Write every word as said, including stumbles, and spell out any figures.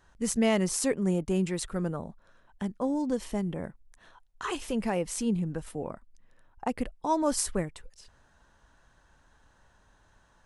This man is certainly a dangerous criminal, an old offender. I think I have seen him before. I could almost swear to it.